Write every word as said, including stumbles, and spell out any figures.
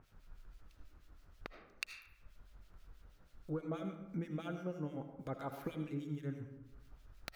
Uwem mam memang nono bakaflam ningin.